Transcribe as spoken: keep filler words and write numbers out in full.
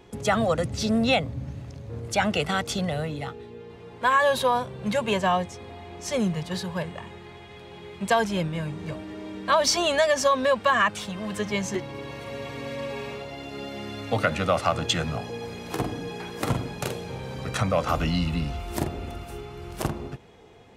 讲我的经验，讲给他听而已啊。那他就说，你就别着急，是你的就是会来，你着急也没有用。然后我心里那个时候没有办法体悟这件事。我感觉到他的煎熬，会看到他的毅力。